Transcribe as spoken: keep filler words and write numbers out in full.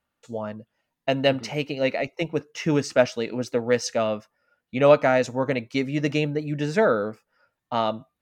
one, and them mm-hmm. taking, like, I think with two especially, it was the risk of, you know what, guys, we're going to give you the game that you deserve. Um,